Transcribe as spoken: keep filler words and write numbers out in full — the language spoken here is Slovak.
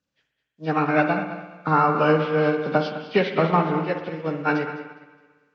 nemám rada, ale že teda tiež normálni ľudia, ktorí len na ne